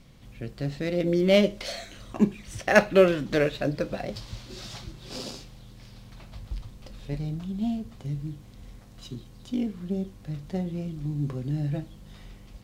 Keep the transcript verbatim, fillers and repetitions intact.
Je te ferai Minette. Alors je te le chante pareil. Je te ferai Minette si tu voulais partager mon bonheur.